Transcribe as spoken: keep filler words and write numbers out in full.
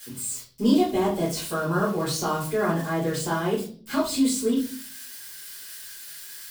Need a bed that's firmer or softer on either side? Helps you sleep